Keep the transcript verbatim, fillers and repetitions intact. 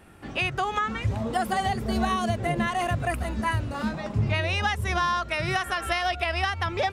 ¿Y tú, mami? Yo soy del Cibao, de Tenares representando. Que viva el Cibao, que viva Salcedo y que viva también